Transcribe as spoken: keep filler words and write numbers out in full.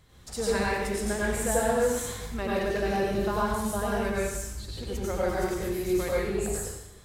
Two hundred to ninety cells, made with a advanced virus, which is programmed to be used for at least